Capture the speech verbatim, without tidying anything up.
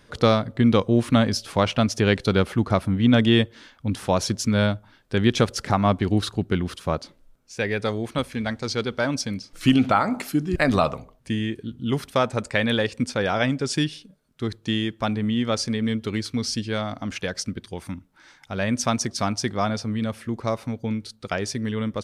Doktor Günter Ofner ist Vorstandsdirektor der Flughafen Wien A G und Vorsitzender der Wirtschaftskammer Berufsgruppe Luftfahrt. Sehr geehrter Herr Ofner, vielen Dank, dass Sie heute bei uns sind. Vielen Dank für die Einladung. Die Luftfahrt hat keine leichten zwei Jahre hinter sich. Durch die Pandemie war sie neben dem Tourismus sicher am stärksten betroffen. Allein zwanzig zwanzig waren es am Wiener Flughafen rund dreißig Millionen Passagiere.